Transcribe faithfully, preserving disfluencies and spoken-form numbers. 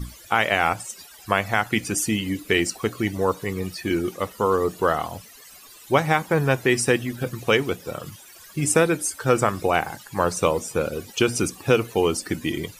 I asked, my happy-to-see-you face quickly morphing into a furrowed brow. What happened that they said you couldn't play with them? He said it's because I'm black, Marcel said, just as pitiful as could be.